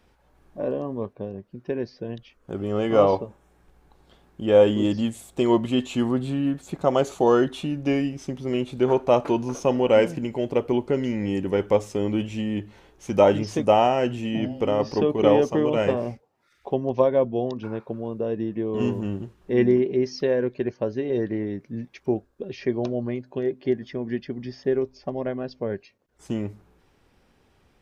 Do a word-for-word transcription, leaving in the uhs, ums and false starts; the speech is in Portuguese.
Caramba, cara, que interessante. É bem legal. Nossa, E aí putz, ele tem o objetivo de ficar mais forte e de simplesmente derrotar todos os samurais que ele encontrar pelo caminho. E ele vai passando de cidade em isso é, cidade pra isso é o que eu procurar os ia samurais. perguntar. Como vagabonde, né? Como andarilho. Uhum. Ele, esse era o que ele fazia? Ele, tipo, chegou um momento co- que ele tinha o objetivo de ser o samurai mais forte. Sim.